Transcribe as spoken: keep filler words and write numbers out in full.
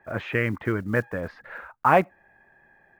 ashamed to admit this. I